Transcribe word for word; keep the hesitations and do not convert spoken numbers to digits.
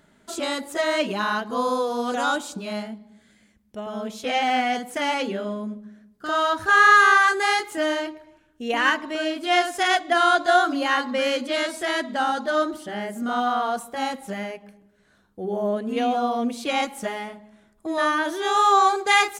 siece jak urośnie, posiece ją kochanecek. Jak będzie se do dom, jak będzie se do dom przez mostecek. Łoń ją siece na żądecek.